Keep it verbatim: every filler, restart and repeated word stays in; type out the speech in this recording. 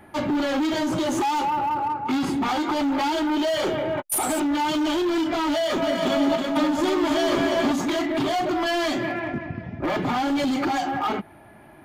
पूरे एविडेंस के साथ इस भाई को न्याय मिले। अगर न्याय नहीं मिलता है, जो मुलजिम है उसके खेत में भाई ने लिखा है